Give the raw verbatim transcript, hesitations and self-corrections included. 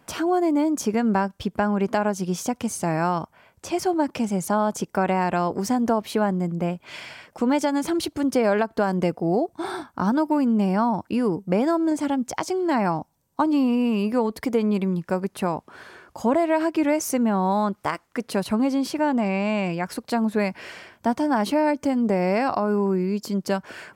창원에는 지금 막 빗방울이 떨어지기 시작했어요. 채소마켓에서 직거래하러 우산도 없이 왔는데 구매자는 삼십 분째 연락도 안 되고 안 오고 있네요. 유, 맨 없는 사람 짜증나요. 아니 이게 어떻게 된 일입니까? 그쵸? 거래를 하기로 했으면 딱 그쵸 정해진 시간에 약속 장소에 나타나셔야 할 텐데 아유 이 진짜